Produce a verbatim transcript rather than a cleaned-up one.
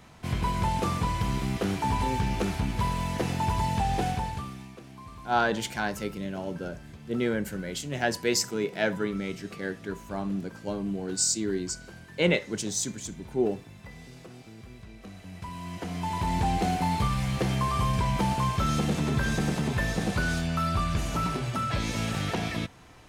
Uh, just kind of taking in all the, the new information. It has basically every major character from the Clone Wars series in it, which is super, super cool.